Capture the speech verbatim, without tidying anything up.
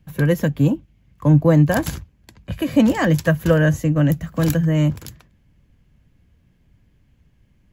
flores aquí, con cuentas. Es que es genial esta flor así, con estas cuentas de...